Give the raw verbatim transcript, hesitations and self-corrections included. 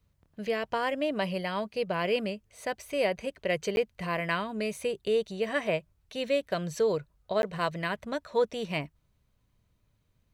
व्यापार में महिलाओं के बारे में सबसे अधिक प्रचलित धारणाओं में से एक यह है कि वे कमजोर और भावनात्मक होती हैं।